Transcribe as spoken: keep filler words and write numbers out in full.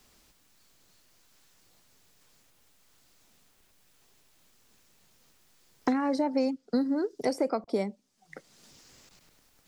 Ah, já vi. Uhum, eu sei qual que é.